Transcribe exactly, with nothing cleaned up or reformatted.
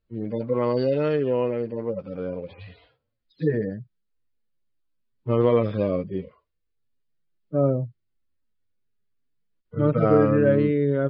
Mitad por la mañana y luego la mitad por la tarde, algo así. Sí. Más balanceado, tío. Claro. No se puede ir ahí a